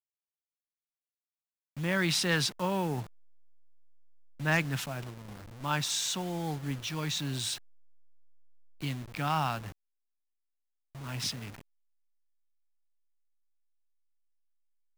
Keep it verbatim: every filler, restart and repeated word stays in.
Mary says, oh, magnify the Lord. My soul rejoices in God, my Savior.